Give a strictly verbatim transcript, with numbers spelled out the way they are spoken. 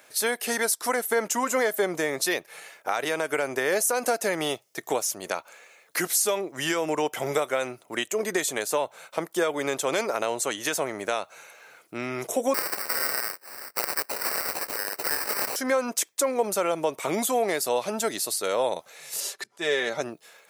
케이비에스 쿨 에프엠 조우종 에프엠 대행진 아리아나 그란데의 산타 텔미 듣고 왔습니다. 급성 위염으로 병가간 우리 쫑디 대신해서 함께하고 있는 저는 아나운서 이재성입니다. 음, 코골 수면 측정 검사를 한번 방송에서 한 적이 있었어요. 그때 한